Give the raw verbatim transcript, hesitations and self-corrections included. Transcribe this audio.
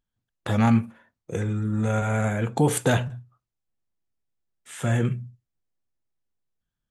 تمام. ال- الكفتة. فاهم.